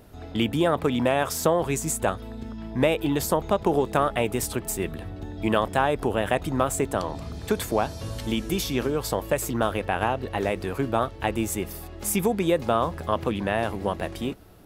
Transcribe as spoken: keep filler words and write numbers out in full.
Les billes en polymère sont résistants, mais ils ne sont pas pour autant indestructibles. Une entaille pourrait rapidement s'étendre. Toutefois, les déchirures sont facilement réparables à l'aide de rubans adhésifs. Si vos billets de banque, en polymère ou en papier,